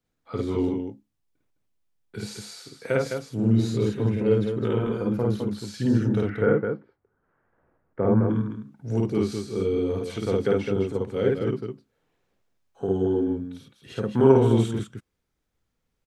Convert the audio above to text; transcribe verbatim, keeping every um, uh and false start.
Also, es erst wurde es, das kann ich mich relativ gut erinnern, anfangs wurde es ziemlich unterschätzt. Dann wurde es, äh, hat sich das halt ganz schnell verbreitet. Und ich habe immer noch so das Gefühl,